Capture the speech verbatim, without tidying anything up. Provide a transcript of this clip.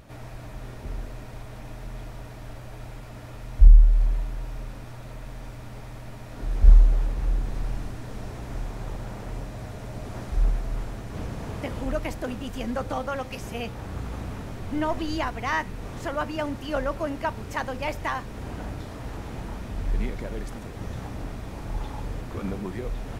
Te juro que estoy diciendo todo lo que sé. No vi a Brad. Solo había un tío loco encapuchado, ya está. Tenía que haber estado. Cuando murió,